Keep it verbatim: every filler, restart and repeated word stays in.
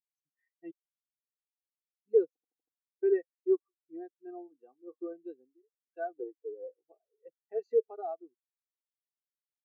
Biliyorsun, böyle yok yönetmen olacağım, yok oyuncu olacağım diye hikaye böyle şeyler. Her şey para abi.